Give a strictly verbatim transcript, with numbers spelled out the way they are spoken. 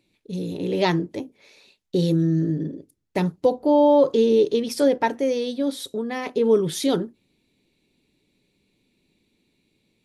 eh, elegante. Em, tampoco eh, he visto de parte de ellos una evolución.